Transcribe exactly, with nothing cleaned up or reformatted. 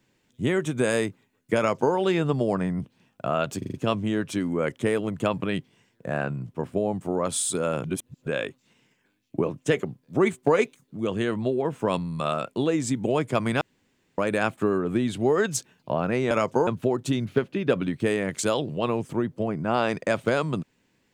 here today. Got up early in the morning uh, to come here to uh, Kale and Company and perform for us uh, this day. We'll take a brief break. We'll hear more from uh, Lazy Boy coming up right after these words on A M fourteen fifty W K X L one oh three point nine F M and